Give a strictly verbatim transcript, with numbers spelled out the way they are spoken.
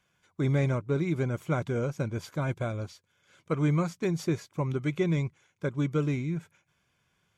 We may not believe in a flat earth and a sky palace, but we must insist from the beginning that we believe,